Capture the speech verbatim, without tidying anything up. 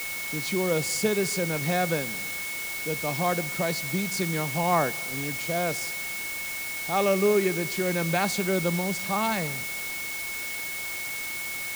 that you are a citizen of heaven, that the heart of Christ beats in your heart, in your chest. Hallelujah, that you're an ambassador of the Most High.